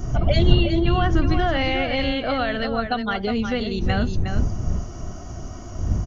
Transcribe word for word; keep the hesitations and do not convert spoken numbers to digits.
El niño más épico de el hogar de guacamayos y felinos.